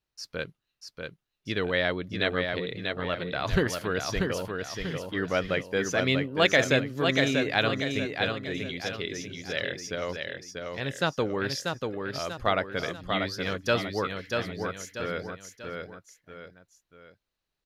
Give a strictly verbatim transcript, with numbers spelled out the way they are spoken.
But but either way, I would never pay eleven dollars for a single for a single earbud like this. I mean, like I said, like I said, I don't think I don't think the use case is there. So so and it's not the worst. It's not the worst product that it product. You know, it does work. You know, it does work. The the